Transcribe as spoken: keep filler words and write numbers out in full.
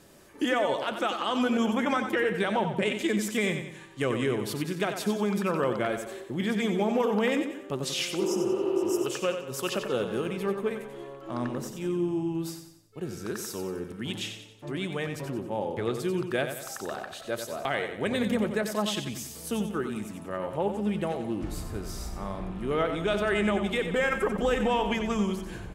Yo, I thought I'm the noob. Look at my character. I'm a bacon skin. Yo, yo. So we just got two wins in a row, guys. We just need one more win. But let's let's, let's, let's switch up the abilities real quick. Um, let's use. What is this sword? Reach three wins to evolve. Okay, let's do Death Slash. Death Slash. All right, winning a game with Death Slash should be super easy, bro. Hopefully we don't lose, cause um, you you guys already know we get banned from Blade Ball if we lose.